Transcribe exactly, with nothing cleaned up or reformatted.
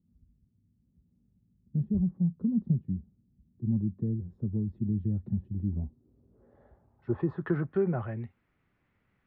« Ma chère enfant, comment tiens-tu » demandait-elle, sa voix aussi légère qu'un fil du vent. « Je fais ce que je peux, ma reine.